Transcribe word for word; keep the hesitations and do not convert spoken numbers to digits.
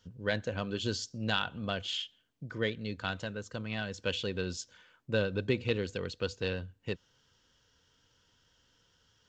rent at home. There's just not much great new content that's coming out, especially those the the big hitters that were supposed to hit.